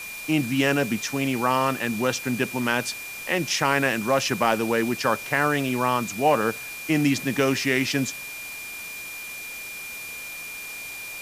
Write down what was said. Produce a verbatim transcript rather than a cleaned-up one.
in Vienna between Iran and Western diplomats, and China and Russia, by the way, which are carrying Iran's water in these negotiations.